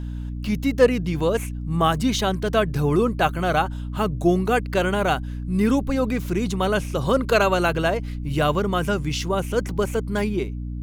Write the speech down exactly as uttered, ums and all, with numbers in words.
कितीतरी दिवस माझी शांतता ढवळून टाकणारा हा गोंगाट करणारा, निरुपयोगी फ्रीज मला सहन करावा लागलाय यावर माझा विश्वासच बसत नाहीये!